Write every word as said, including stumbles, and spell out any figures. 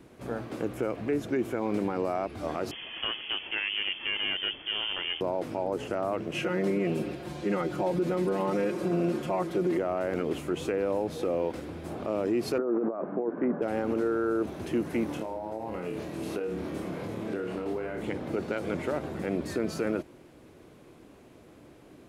It fell, basically fell into my lap. Uh, I all polished out and shiny, and you know, I called the number on it and talked to the guy, and it was for sale. So uh, he said it was about four feet diameter, two feet tall, and I said there's no way I can't put that in the truck. And since then it's